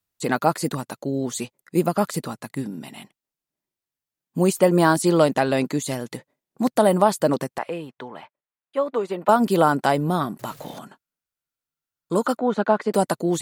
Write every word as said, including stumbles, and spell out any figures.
vuosina kaksituhattakuusi kaksituhattakymmenen. Muistelmia on silloin tällöin kyselty, mutta olen vastannut, että ei tule. Joutuisin vankilaan tai maanpakoon. Lokakuussa kaksituhattakuusi